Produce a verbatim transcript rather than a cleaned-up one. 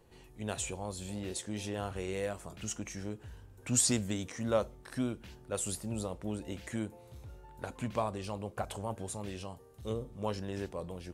une assurance vie, est-ce que j'ai un R E R, enfin tout ce que tu veux. Tous ces véhicules-là que la société nous impose et que la plupart des gens, donc quatre-vingts pour cent des gens ont, moi je ne les ai pas. Donc je